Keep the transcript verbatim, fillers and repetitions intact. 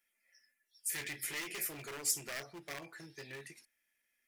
Für die Pflege von großen Datenbanken benötigt